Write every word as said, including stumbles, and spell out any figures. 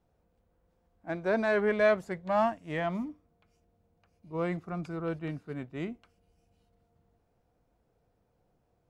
and then I will have sigma m going from zero to infinity